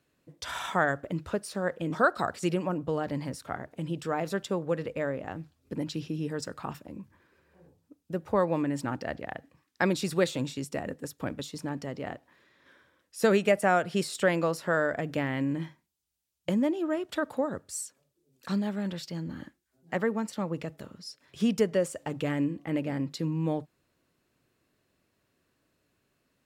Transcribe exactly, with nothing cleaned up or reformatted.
tarp and puts her in her car because he didn't want blood in his car. And he drives her to a wooded area, but then she he hears her coughing. The poor woman is not dead yet. I mean, she's wishing she's dead at this point, but she's not dead yet. So he gets out, he strangles her again, and then he raped her corpse. I'll never understand that. Every once in a while we get those. He did this again and again to multiple